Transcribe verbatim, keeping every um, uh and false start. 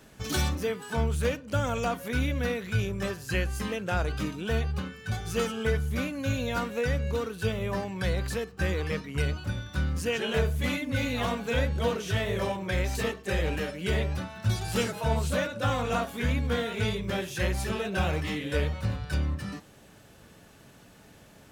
Des foncé dans la fimerie, mais c'est le narguilé. Je l'ai fini en dégorgé, on m'excétait les pieds. Je l'ai fini en dégorgé, on m'excétait les pieds. Je foncé dans la fimerie, mais j'ai le narguilé.